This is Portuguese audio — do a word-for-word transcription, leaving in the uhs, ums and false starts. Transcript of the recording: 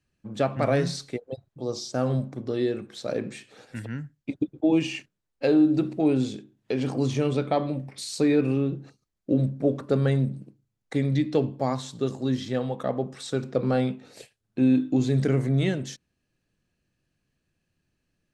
Já Uhum, parece que é manipulação, poder, percebes? uhum, E depois, eh, depois as religiões acabam por ser um pouco também, quem dita o passo da religião acaba por ser também eh, os intervenientes.